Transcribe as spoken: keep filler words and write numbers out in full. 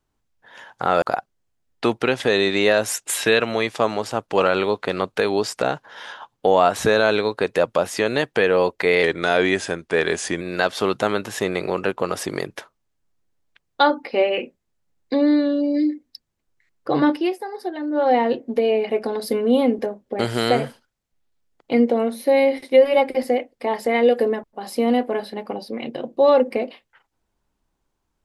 A ver, acá, ¿tú preferirías ser muy famosa por algo que no te gusta o hacer algo que te apasione, pero que nadie se entere, sin absolutamente sin ningún reconocimiento? Ok. Mm, como aquí estamos hablando de, al- de reconocimiento, pues Ujú. ser. Entonces, yo diría que, sé, que hacer algo que me apasione por hacer reconocimiento. Porque